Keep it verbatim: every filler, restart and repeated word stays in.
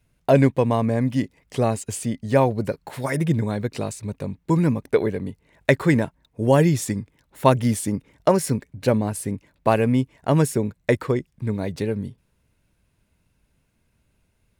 ꯑꯅꯨꯄꯃꯥ ꯃꯦꯝꯒꯤ ꯀ꯭ꯂꯥꯁ ꯑꯁꯤ ꯌꯥꯎꯕꯗ ꯈ꯭ꯋꯥꯏꯗꯒꯤ ꯅꯨꯡꯉꯥꯏꯕ ꯀ꯭ꯂꯥꯁ ꯃꯇꯝ ꯄꯨꯝꯅꯃꯛꯇ ꯑꯣꯏꯔꯝꯃꯤ꯫ ꯑꯩꯈꯣꯏꯅ ꯋꯥꯔꯤꯁꯤꯡ, ꯐꯥꯒꯤꯁꯤꯡ ꯑꯃꯁꯨꯡ ꯗ꯭ꯔꯃꯥꯁꯤꯡ ꯄꯥꯔꯝꯃꯤ ꯑꯃꯁꯨꯡ ꯑꯩꯈꯣꯏ ꯅꯨꯡꯉꯥꯏꯖꯔꯝꯃꯤ꯫